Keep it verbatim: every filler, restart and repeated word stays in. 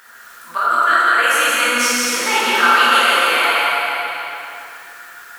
வகுப்பு கடைசி பெஞ்ச் என்ன இன்னைக்கு அமைதியா இருக்க?